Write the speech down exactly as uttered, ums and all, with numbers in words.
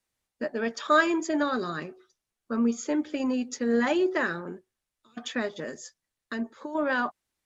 that there are times in our life when we simply need to lay down our treasures and pour out